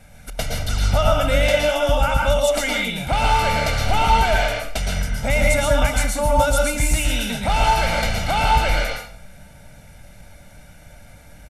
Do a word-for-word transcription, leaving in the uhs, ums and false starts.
Coming in on the white full screen. Pop it, pop it. Pantel Maxisol must be seen. Pop it, pop it.